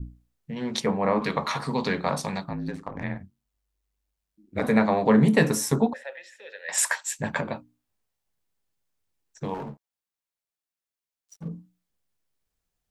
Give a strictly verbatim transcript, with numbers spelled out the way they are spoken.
元気をもらうというか、覚悟というか、そんな感じですかね。だってなんかもうこれ見てるとすごく寂しそうじゃないですか、背中が。そう。そう